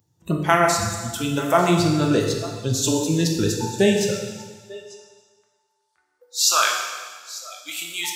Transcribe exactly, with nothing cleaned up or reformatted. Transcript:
Comparisons between the values in the list when sorting this list of data. So, we can use